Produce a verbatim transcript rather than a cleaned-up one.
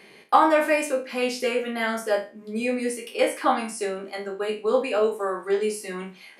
On their Facebook page, they've announced that new music is coming soon and the wait will be over really soon.